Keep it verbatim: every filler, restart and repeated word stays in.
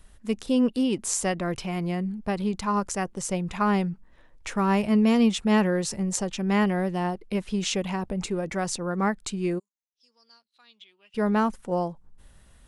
"The king eats," said D'Artagnan, "but he talks at the same time. Try and manage matters in such a manner that if he should happen to address a remark to you, he will not find you with your mouth full."